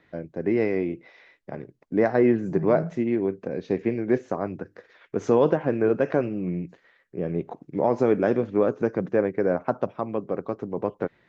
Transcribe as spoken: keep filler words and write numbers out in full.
انت ليه يعني ليه عايز مم. دلوقتي وانت شايفين إن لسه عندك؟ بس واضح ان ده كان يعني معظم اللعيبه في الوقت ده كانت بتعمل كده، حتى محمد بركات المبطل